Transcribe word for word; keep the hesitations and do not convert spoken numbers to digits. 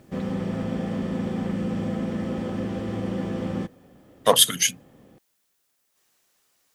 Subscription.